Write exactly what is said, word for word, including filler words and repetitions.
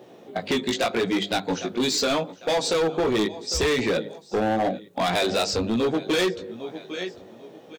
aquilo que está previsto na Constituição possa ocorrer, seja com a realização do novo pleito,